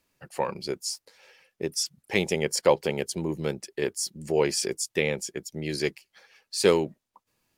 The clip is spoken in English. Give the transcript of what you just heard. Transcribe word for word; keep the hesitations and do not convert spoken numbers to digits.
art forms. It's it's painting, it's sculpting, it's movement, it's voice, it's dance, it's music. So